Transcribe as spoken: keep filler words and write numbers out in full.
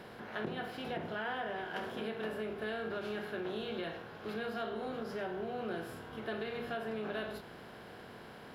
A minha filha Clara, aqui representando a minha família, os meus alunos e alunas, que também me fazem lembrar dos